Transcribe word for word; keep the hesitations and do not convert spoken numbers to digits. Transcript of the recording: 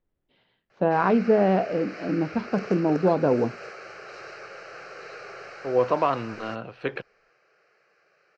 فعايزة آه، نصيحتك في الموضوع دوت. هو طبعا آه، فكرة